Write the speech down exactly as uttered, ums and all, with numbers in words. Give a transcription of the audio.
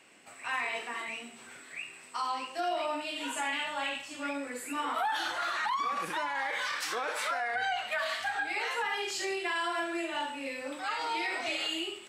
Alright, Bonnie. Although me and Lisa are not alike to when we were small. Good start. Good start. Oh my God. You're twenty-three now and we love you. Oh. You're B.